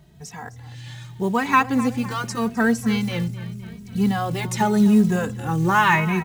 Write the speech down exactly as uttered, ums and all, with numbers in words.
Heart. Well, what happens if you go to a person and, you know, they're telling you the a lie?